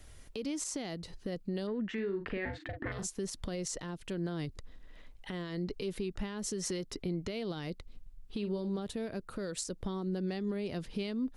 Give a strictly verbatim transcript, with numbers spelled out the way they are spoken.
It is said that no Jew cares to pass this place after night, and if he passes it in daylight, he will mutter a curse upon the memory of him